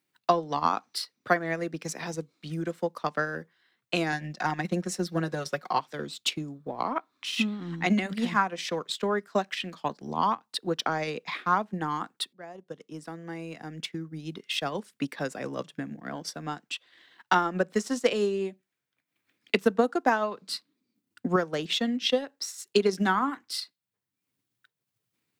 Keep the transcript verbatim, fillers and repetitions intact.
a lot, primarily because it has a beautiful cover, and, um, I think this is one of those, like, authors to watch. I Mm, know he okay. had a short story collection called Lot, which I have not read, but is on my, um, to-read shelf because I loved Memorial so much. Um, but this is a it's a book about relationships. It is not